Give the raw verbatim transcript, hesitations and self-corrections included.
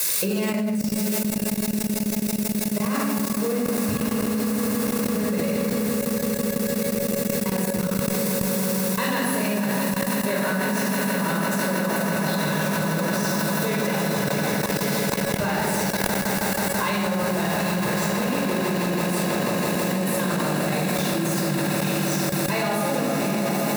And that would be limited as a I'm not saying that there aren't um, sort of there definitely are. But I know that me personally would be useful, and it's not one that I choose to navigate. I also think